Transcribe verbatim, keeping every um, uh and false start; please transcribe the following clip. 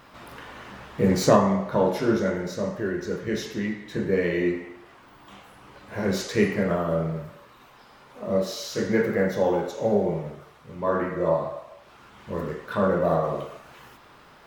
In some cultures and in some periods of history, today has taken on a significance all its own, the Mardi Gras or the Carnival.